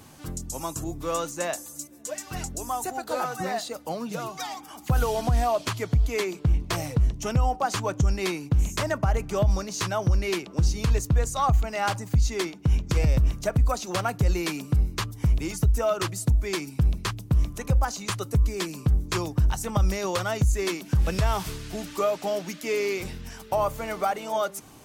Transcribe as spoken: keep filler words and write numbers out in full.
Where my cool girls at? Where my cool girls at? Only. Follow on my hair, pique pique. Eh, Johnny on pass you a Johnny. Anybody get money, she not want it. When she in the space, all friend artificial. Yeah, just because she wanna get it. They used to tell her to be stupid. Take a pass, she used to take it. Yo, I say my mail and I say, but now, good girl gone wicked. All friend riding on.